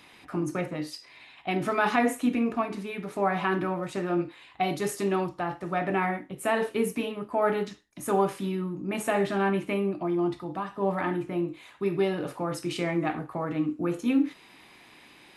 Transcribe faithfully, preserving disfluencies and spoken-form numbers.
comes with it. And from a housekeeping point of view, before I hand over to them, uh, just to note that the webinar itself is being recorded. So if you miss out on anything or you want to go back over anything, we will, of course, be sharing that recording with you.